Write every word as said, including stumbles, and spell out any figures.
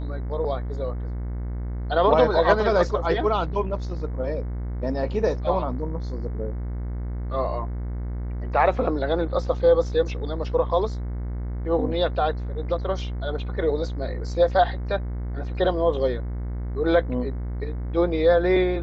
لما يكبروا وهكذا وهكذا. انا برضو من وهيكون الاغاني اللي اعتقد هيكون, بتاثر هيكون فيها. عندهم نفس الذكريات، يعني اكيد هيتكون اه عندهم نفس الذكريات. اه اه انت عارف انا من الاغاني اللي بتاثر فيها، بس هي مش اغنيه مشهوره خالص. في مم. اغنيه بتاعت فريد الأطرش، انا مش فاكر الاغنيه اسمها ايه، بس هي فيها حته انا فاكرها من وانا صغير، يقول لك مم. الدنيا ليل